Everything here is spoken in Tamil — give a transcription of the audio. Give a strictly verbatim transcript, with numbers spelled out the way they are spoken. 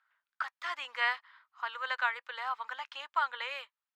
கத்தாதீங்க, அலுவலக அழைப்புல அவங்கெல்லாம் கேட்பாங்களே.